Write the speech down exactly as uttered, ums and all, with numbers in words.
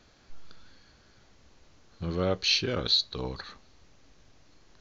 вообще астор